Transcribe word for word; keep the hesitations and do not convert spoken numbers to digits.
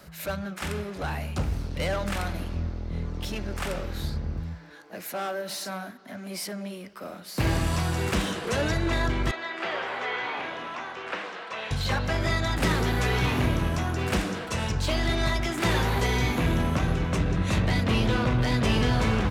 from the blue light. Bail money, keep it close, like father, son, and mis amigos. Rolling up in a new thing, sharper than a diamond ring, chilling like it's nothing. Bandito, bandito.